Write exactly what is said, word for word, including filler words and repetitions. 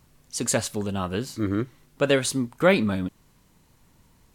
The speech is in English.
successful than others, mm-hmm. but there are some great moments.